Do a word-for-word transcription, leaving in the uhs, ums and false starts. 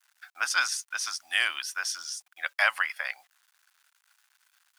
This is this is news. This is, you know, everything.